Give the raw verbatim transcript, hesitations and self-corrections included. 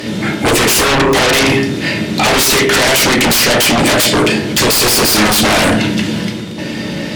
With your third party, out-of-state crash reconstruction expert to assist us in this matter.